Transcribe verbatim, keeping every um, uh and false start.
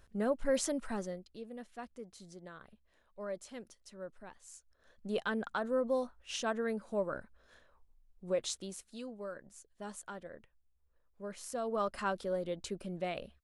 No person present even affected to deny or attempt to repress the unutterable, shuddering horror which these few words thus uttered were so well calculated to convey.